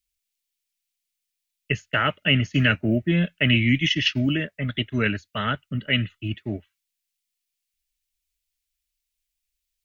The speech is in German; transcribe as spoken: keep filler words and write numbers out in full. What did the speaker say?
Es gab eine Synagoge, eine jüdische Schule, ein rituelles Bad und einen Friedhof.